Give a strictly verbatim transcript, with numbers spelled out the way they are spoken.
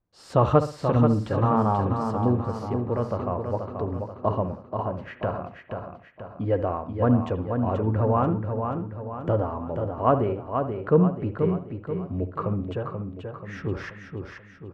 सहस्रं जनानां समूहस्य पुरतः वक्तुम् अहम् अहनिष्टः। यदा मञ्चम् आरूढवान् तदा मम पादे कम्पिते मुखं च शुष्क।